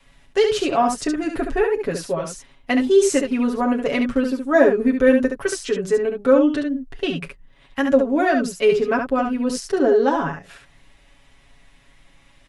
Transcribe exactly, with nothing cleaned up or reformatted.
Then she asked him who Copernicus was, and he said he was one of the emperors of Rome who burned the Christians in a golden pig, and the worms ate him up while he was still alive.